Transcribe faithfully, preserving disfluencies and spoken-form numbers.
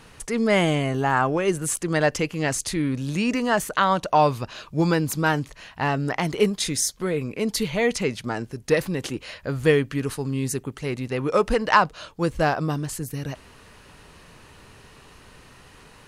Stimela, where's the Stimela taking us to? Leading us out of Women's Month um, and into spring, into Heritage Month. Definitely a very beautiful music we played you there. We opened up with uh, Mama Sizera.